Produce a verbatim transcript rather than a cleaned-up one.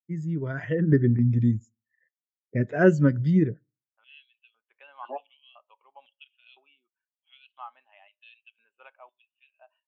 إنجليزي وهاحل بالإنجليزي، كانت أزمة كبيرة. تمام، أنت بتتكلم عن تجربة تجربة مختلفة أوي وحابب أسمع منها، يعني أنت أنت بالنسبة لك أول فرقة